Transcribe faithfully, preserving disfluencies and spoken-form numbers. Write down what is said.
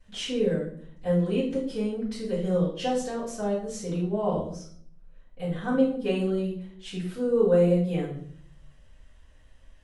Cheer and lead the king to the hill just outside the city walls. And humming gaily, she flew away again.